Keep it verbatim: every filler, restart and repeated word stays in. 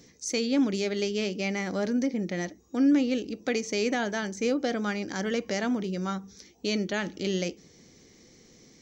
செய்ய முடியவில்லையே என வருந்துகின்றனர். உண்மையில் இப்படி செய்தால்தான் சிவபெருமானின் அருளை பெற முடியுமா என்றால் இல்லை.